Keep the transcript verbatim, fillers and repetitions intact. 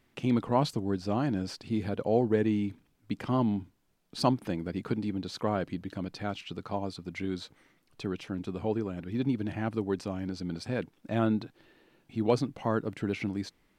came across the word Zionist, he had already become something that he couldn't even describe. He'd become attached to the cause of the Jews to return to the Holy Land. But he didn't even have the word Zionism in his head. And he wasn't part of traditionally